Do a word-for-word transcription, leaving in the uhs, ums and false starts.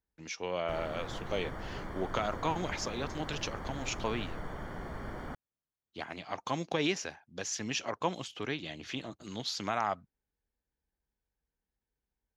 مش هو صغير، وكأرقام وإحصائيات مودريتش أرقامه مش قوية. يعني أرقامه كويسة بس مش أرقام أسطورية، يعني في نص ملعب